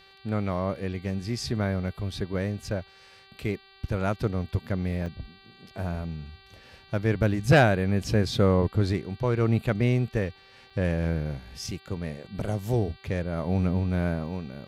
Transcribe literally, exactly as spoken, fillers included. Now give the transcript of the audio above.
No, no, eleganzissima è una conseguenza che tra l'altro non tocca a me a, a, a verbalizzare, nel senso così, un po' ironicamente, eh, sì, come Bravo, che era un, una, un,